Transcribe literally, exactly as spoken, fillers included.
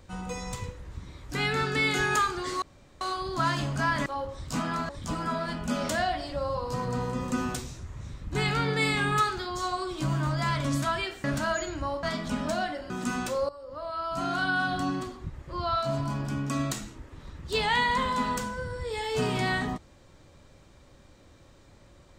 Mirror, mirror on the wall, why you gotta go? You know, you know that they heard it all. Mirror, mirror on the wall, you know that it's all you feel hurting more than you heard it. Oh, oh, oh, oh. Yeah, yeah, yeah.